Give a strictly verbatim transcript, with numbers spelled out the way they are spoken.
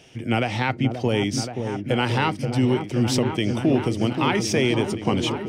not a happy place, and I have to do it through something cool, because when I say it, it's a punishment.